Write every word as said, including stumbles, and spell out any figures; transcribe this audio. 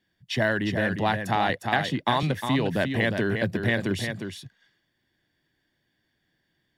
charity, charity event, black tie, black tie actually, actually on the field, on the field at Panther, at, Panther, at the Panthers. At the Panthers